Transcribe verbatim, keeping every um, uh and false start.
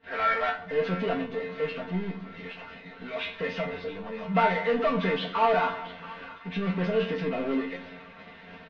La verdad. Efectivamente, esto aquí y esto aquí. Los pesares del demonio. Vale, entonces, ahora... He hecho unos pesares que flipan, huele.